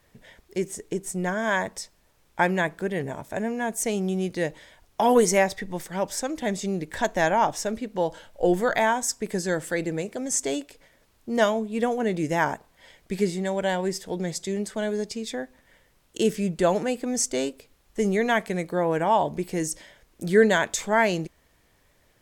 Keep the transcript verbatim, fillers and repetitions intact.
It's it's not, I'm not good enough. And I'm not saying you need to always ask people for help. Sometimes you need to cut that off. Some people over ask because they're afraid to make a mistake. No, you don't want to do that. Because you know what I always told my students when I was a teacher? If you don't make a mistake, then you're not going to grow at all because you're not trying.